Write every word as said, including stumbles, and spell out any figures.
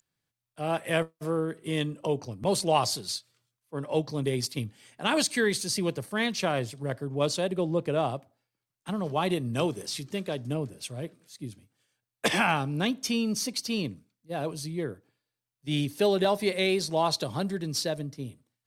uh, ever in Oakland, most losses for an Oakland A's team. And I was curious to see what the franchise record was, so I had to go look it up. I don't know why I didn't know this. You'd think I'd know this, right? Excuse me. nineteen sixteen. Yeah, that was the year. The Philadelphia A's lost one hundred seventeen.